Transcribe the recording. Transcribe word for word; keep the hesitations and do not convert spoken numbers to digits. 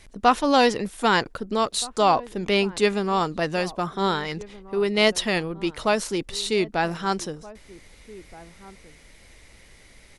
The buffaloes in front could not stop from being driven on by those behind, who in their turn would be closely pursued by the hunters.